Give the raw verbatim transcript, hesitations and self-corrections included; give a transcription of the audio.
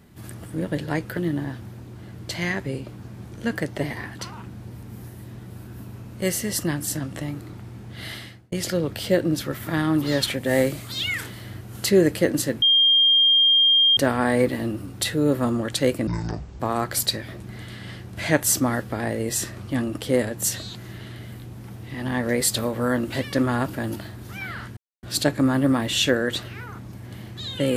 Really liking a tabby. Look at that. Is this not something? These little kittens were found yesterday. Two of the kittens had died, and two of them were taken in a box to PetSmart by these young kids. And I raced over and picked them up and stuck them under my shirt. They